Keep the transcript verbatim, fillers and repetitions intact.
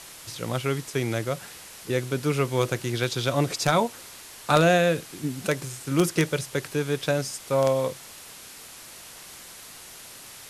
że masz robić co innego. I jakby dużo było takich rzeczy, że on chciał, ale tak z ludzkiej perspektywy często